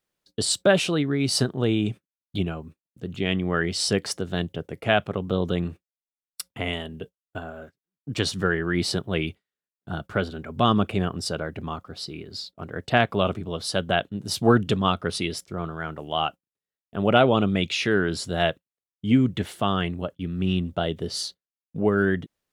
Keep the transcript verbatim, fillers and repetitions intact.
especially recently, you know, the January sixth event at the Capitol building, and uh, just very recently, uh, President Obama came out and said our democracy is under attack. A lot of people have said that. This word democracy is thrown around a lot. And what I want to make sure is that you define what you mean by this word